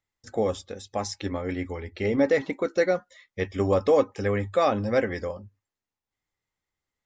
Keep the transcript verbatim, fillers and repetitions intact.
koostöös Baskimaa ülikooli keemiatehnikutega, et luua tootele unikaalne värvitoon.